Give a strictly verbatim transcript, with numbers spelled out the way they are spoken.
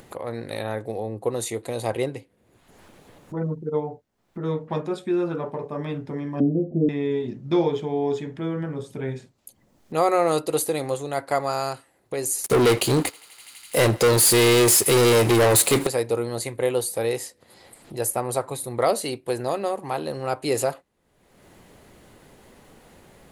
con en algún conocido que nos arriende. Bueno, pero, pero ¿cuántas piezas del apartamento? Me imagino que dos o siempre duermen los tres. No, no, nosotros tenemos una cama, pues, doble king. Entonces, eh, digamos que pues ahí dormimos siempre los tres. Ya estamos acostumbrados y pues no, normal, en una pieza.